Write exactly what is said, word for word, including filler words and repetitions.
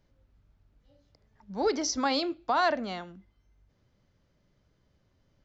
будешь моим парнем